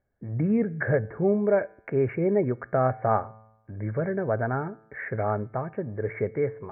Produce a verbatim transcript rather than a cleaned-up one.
दीर्घधूम्रकेशेन युक्ता सा विवर्णवदना श्रान्ता च दृश्यते स्म।